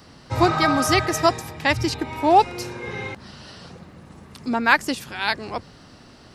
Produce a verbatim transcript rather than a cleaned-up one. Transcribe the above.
Aufgrund der Musik, es wird kräftig geprobt. Man mag sich fragen, ob